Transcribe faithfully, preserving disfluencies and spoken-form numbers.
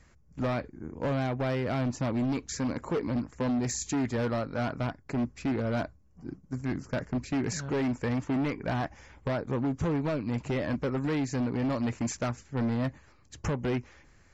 like on our way home tonight, we nicked some equipment from this studio, like that that computer, that that computer screen yeah. thing. If we nick that, right, but we probably won't nick it. And but the reason that we're not nicking stuff from here is probably